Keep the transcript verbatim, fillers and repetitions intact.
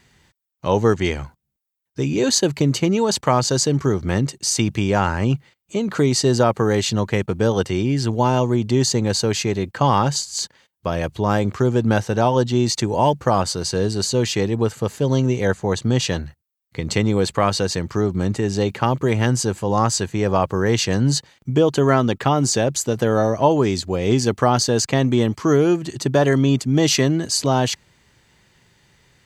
Overview. The use of continuous process improvement, C P I, increases operational capabilities while reducing associated costs by applying proven methodologies to all processes associated with fulfilling the Air Force mission. Continuous process improvement is a comprehensive philosophy of operations built around the concepts that there are always ways a process can be improved to better meet mission slash